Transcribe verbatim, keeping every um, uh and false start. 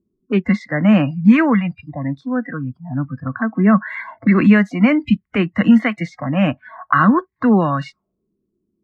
데이터 시간에 리오올림픽이라는 키워드로 얘기 나눠보도록 하고요. 그리고 이어지는 빅데이터 인사이트 시간에 아웃도어